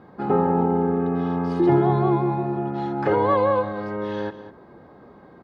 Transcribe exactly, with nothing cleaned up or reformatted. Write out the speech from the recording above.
Stone cold.